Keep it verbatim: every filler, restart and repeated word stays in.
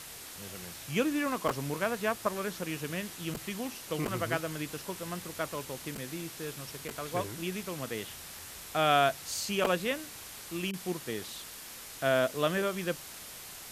més a més. Jo li diré una cosa, amb Morgades ja parlaré seriosament, i amb Fígols, que alguna uh-huh. vegada m'ha dit, escolta, m'han trucat el que me dices, no sé què, tal qual, sí. li he dit el mateix. Uh, si a la gent li importés uh, la meva vida